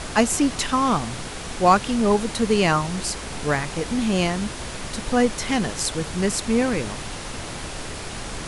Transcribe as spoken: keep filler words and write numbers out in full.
I see Tom walking over to the elms, racket in hand, to play tennis with Miss Muriel.